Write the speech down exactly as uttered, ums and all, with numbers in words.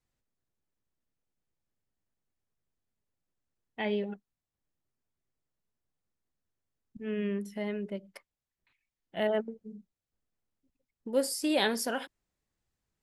ايوه. امم فهمتك. أم، بصي انا صراحة